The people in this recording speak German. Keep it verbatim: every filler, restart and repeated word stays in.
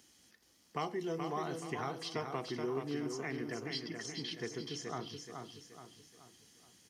Babylon war als die Hauptstadt Babyloniens eine der wichtigsten Städte des Adels.